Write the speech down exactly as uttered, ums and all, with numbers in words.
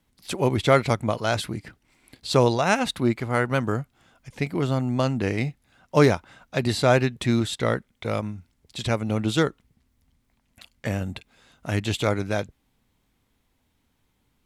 what we started talking about last week. So last week, if I remember, I think it was on Monday. Oh, yeah. I decided to start um, just having no dessert. And I had just started that